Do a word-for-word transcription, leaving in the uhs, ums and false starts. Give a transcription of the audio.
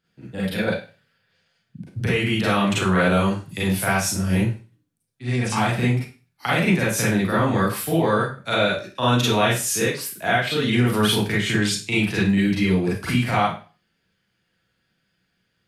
Yeah, get it. Baby Dom Toretto in Fast Nine. You think that's I think I think that's setting the groundwork for uh, on July sixth. Actually, Universal Pictures inked a new deal with Peacock.